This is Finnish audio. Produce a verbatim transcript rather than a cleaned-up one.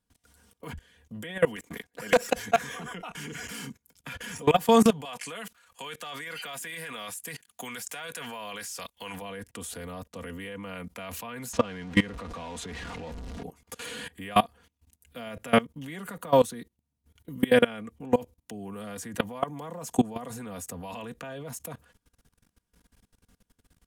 Bear with me. Eli LaFonza Butler hoitaa virkaa siihen asti, kunnes täytevaalissa on valittu senaattori viemään tämä Feinsteinin virkakausi loppuun. Ja tämä virkakausi viedään loppuun ää, siitä var- marraskuun varsinaista vaalipäivästä.